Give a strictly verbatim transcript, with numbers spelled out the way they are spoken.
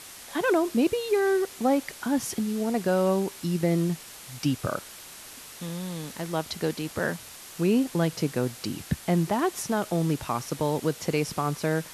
I don't know, maybe you're like us and you want to go even deeper. Mm, I'd love to go deeper. We like to go deep, and that's not only possible with today's sponsor,